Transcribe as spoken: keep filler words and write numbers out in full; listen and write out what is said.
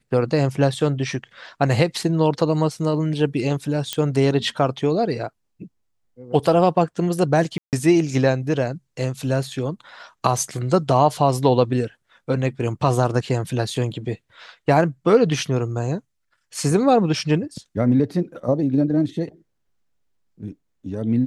sektörde enflasyon düşük. Hani hepsinin ortalamasını alınca bir enflasyon değeri çıkartıyorlar ya. O Evet. tarafa baktığımızda belki bizi ilgilendiren enflasyon aslında daha fazla olabilir. Örnek veriyorum, pazardaki enflasyon gibi. Yani böyle düşünüyorum ben ya. Sizin var mı düşünceniz? Ya milletin abi ilgilendiren şey, e, ya